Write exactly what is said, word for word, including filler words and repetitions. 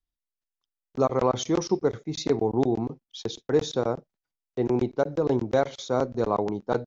La relació superfície-volum s'expressa en unitat de la inversa de la unitat